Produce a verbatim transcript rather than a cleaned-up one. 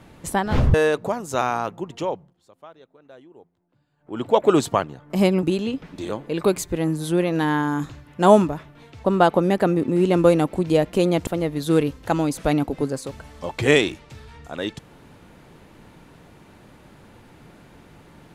sana. E, kwanza good job. Safari ya kwenda Europe. Ulikuwa kule Hispania? Eh, mbili. Ndio. Ilikuwa experience nzuri na naomba kwamba kwa miaka miwili ambayo inakuja Kenya tufanya vizuri kama Hispania kukuza soka. Okay. Anaitwa